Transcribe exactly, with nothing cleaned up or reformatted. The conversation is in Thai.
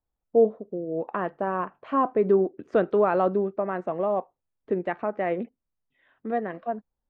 โอ้โฮ อาจจะ ถ้าไปดู ส่วนตัวอะเราดูประมาณ สอง รอบถึงจะเข้าใจ มันเป็นหนังค่อน